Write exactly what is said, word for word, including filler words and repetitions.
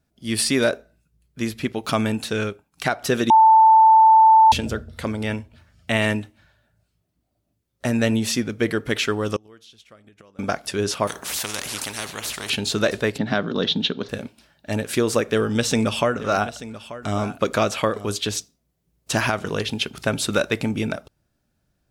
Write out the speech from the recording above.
you see that these people come into captivity, are coming in, and and then you see the bigger picture where the Lord's just trying to draw them back to his heart so that he can have restoration, so that they can have relationship with him. And it feels like they were missing the heart of that, missing the heart of um, that. But God's heart was just to have relationship with them so that they can be in that.